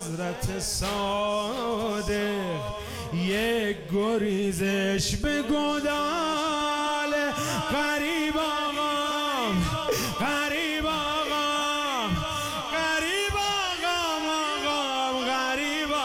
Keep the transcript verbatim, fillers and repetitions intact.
حضرت صادق یک گریزش به گودال قریب آقا قریب آقا